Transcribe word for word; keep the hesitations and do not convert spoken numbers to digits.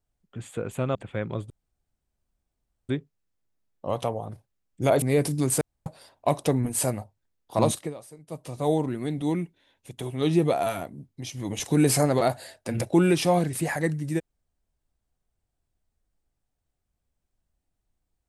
الس- سنة، انت فاهم قصدي؟ اه طبعا. لا، ان هي تفضل سنة اكتر من سنة. مم. خلاص كده، اصل انت التطور اليومين دول في التكنولوجيا بقى مش مش كل سنة بقى، ده انت مم. كل شهر في حاجات جديدة.